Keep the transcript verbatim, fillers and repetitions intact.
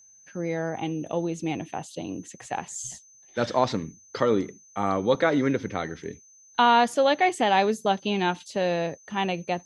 career and always manifesting success. That's awesome. Carly, uh, what got you into photography? Uh, so like I said, I was lucky enough to kind of get